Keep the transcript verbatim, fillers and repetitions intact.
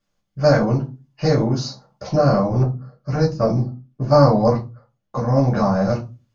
Fewn, huws, pnawn, rhythm, fawr, grongaer.